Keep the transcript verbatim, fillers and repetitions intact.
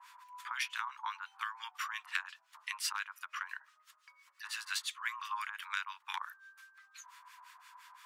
Push down on the thermal print head inside of the printer. This is the spring-loaded metal bar.